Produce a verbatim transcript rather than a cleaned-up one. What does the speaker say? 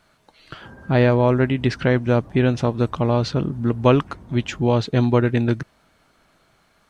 I have already described the appearance of the colossal bulk which was embedded in the grave.